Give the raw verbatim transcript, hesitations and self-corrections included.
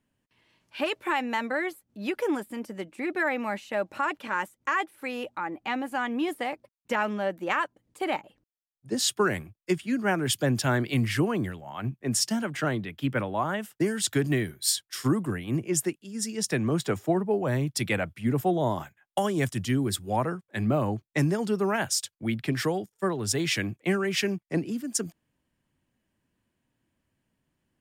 Hey, Prime members, you can listen to the Drew Barrymore Show podcast ad-free on Amazon Music. Download the app today. This spring, if you'd rather spend time enjoying your lawn instead of trying to keep it alive, there's good news. TruGreen is the easiest and most affordable way to get a beautiful lawn. All you have to do is water and mow, and they'll do the rest. Weed control, fertilization, aeration, and even some